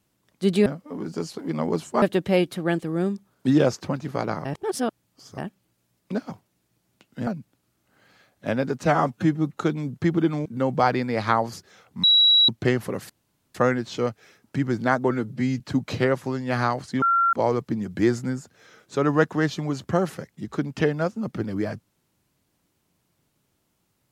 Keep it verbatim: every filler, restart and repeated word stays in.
Did you? Yeah, it was just, you know, it was fun. Have to pay to rent the room? Yes, twenty-five dollars. Not so, so bad. No. Yeah. And at the time, people couldn't, people didn't want nobody in their house paying for the furniture. People's not going to be too careful in your house. You don't fall up in your business. So the recreation was perfect. You couldn't tear nothing up in there. We had